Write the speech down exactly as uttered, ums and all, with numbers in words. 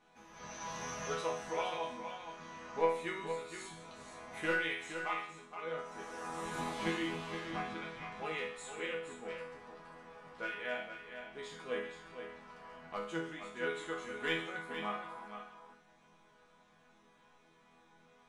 There's a from, refuses, purely extracted clarity, purely playing, swear to me. That, yeah, yeah, basically, I've just reached the outskirts of Grangebury from that.